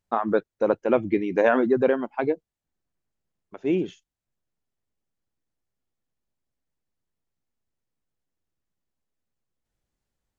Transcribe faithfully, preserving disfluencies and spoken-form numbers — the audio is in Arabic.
عم ب ثلاثة آلاف جنيه، ده هيعمل يقدر يعمل حاجه؟ مفيش.